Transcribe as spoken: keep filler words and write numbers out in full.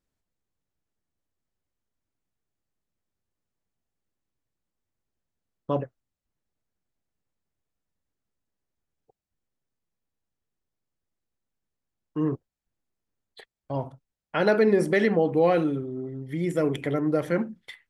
طبعا. مم. اه، انا بالنسبه لي موضوع الفيزا والكلام ده، فاهم؟